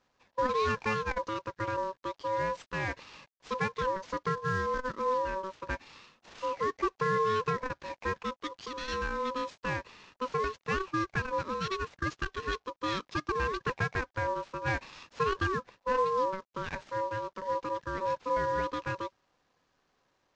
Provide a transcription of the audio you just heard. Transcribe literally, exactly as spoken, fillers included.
盛岡岩というところに行ってきました。千葉県の外側の海なんですが、すごく透明度が高くて綺麗な海でした。で、その台風からのうねりが少しだけ入ってて、ちょっと波高かったんですが、それでも波に乗って遊んだりと、本当にこう夏の思い出がで